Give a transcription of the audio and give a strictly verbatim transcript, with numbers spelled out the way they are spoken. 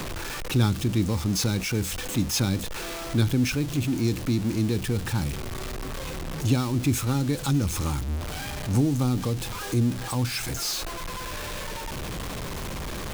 klagte die Wochenzeitschrift Die Zeit nach dem schrecklichen Erdbeben in der Türkei. Ja, und die Frage aller Fragen: Wo war Gott in Auschwitz?